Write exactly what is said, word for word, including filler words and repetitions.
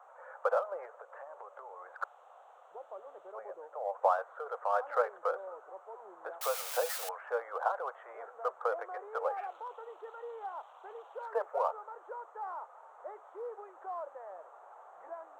but only if the tambour door is installed by a certified tradesperson. This presentation will show you how to achieve the perfect installation. Step one.